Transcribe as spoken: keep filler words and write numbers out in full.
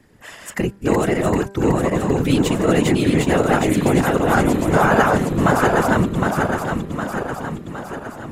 scrittore, autore, vincitore di libri geografici,